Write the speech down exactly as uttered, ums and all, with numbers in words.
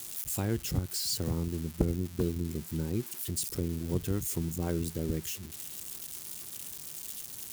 Fire trucks surrounding a burning building at night and spraying water from various directions.